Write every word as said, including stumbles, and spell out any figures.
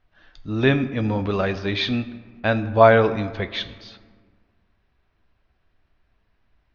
limb immobilization, and viral infections.